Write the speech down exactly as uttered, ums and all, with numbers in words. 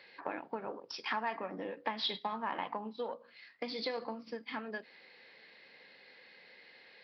或者或者我其他外国人的办事方法来工作，但是这个公司他们的